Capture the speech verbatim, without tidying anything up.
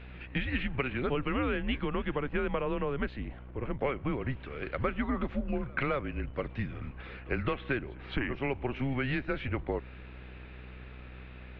Es, es impresionante. O el primero de Nico, ¿no? Que parecía de Maradona o de Messi, por ejemplo. Oh, muy bonito, ¿eh? Además, yo creo que fue un gol clave en el partido, el, el dos cero. Sí. No solo por su belleza, sino por...